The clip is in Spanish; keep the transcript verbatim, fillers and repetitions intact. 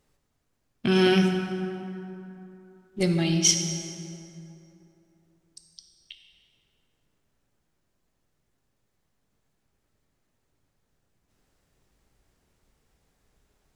Mm, de maíz.